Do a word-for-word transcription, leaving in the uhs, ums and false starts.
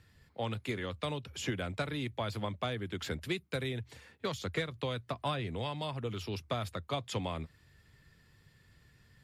on kirjoittanut sydäntä riipaisevan päivityksen Twitteriin, jossa kertoo, että ainoa mahdollisuus päästä katsomaan